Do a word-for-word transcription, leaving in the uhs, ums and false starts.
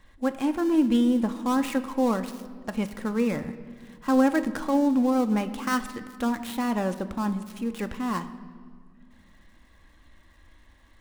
Whatever may be the harsher course of his career, however the cold world may cast its dark shadows upon his future path,